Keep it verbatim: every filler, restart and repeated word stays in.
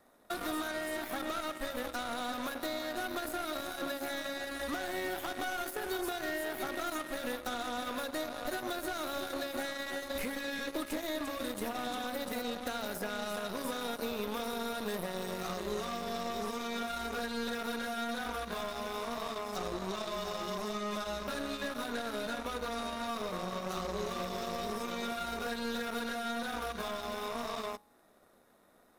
मरहबा फिर आमदे रमजान है, मरहबा सद मरहबा फिर आमदे रमजान है। खिल उठे मुरझाए दिल ताजा हुआ ईमान है। अल्लाहुम्मा बल्लिगना रमज़ान, अल्लाहुम्मा बल्लिगना रमज़ान, अल्लाहुम्मा बल्लिगना रमज़ान।